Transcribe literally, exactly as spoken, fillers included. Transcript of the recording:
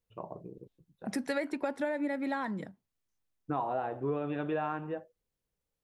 So, cioè, Tutte ventiquattro ore a Mirabilandia. no, dai, due ore a Mirabilandia.